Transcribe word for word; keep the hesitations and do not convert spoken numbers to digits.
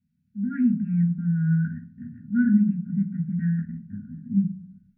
vaikeampaa, varsinkin kun se pääsee niin